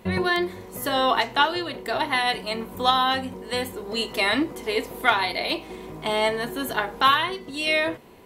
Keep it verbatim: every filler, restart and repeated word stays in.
Everyone, so I thought we would go ahead and vlog this weekend. Today's Friday, and this is our five year